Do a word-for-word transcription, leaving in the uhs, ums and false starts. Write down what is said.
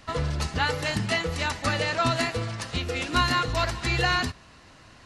La sentencia fue de Herodes y firmada por Pilato.